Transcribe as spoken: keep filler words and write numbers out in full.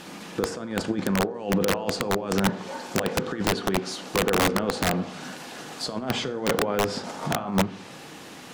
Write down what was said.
the sunniest week in the world, but it also wasn't like the previous weeks where there was no sun. So I'm not sure what it was. Um,